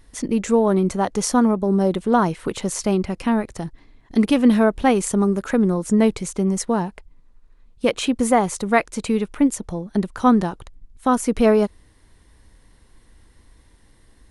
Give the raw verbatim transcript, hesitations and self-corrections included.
Instantly drawn into that dishonourable mode of life which has stained her character, and given her a place among the criminals noticed in this work. Yet she possessed a rectitude of principle and of conduct far superior